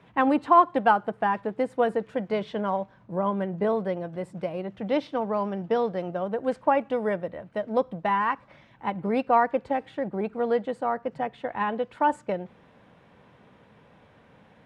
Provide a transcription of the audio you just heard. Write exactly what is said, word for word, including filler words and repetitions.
And we talked about the fact that this was a traditional Roman building of this date, a traditional Roman building, though, that was quite derivative, that looked back at Greek architecture, Greek religious architecture, and Etruscan